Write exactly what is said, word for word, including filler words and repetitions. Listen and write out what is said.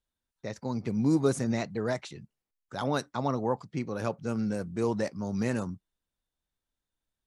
that's going to move us in that direction. I want, I want to work with people to help them to build that momentum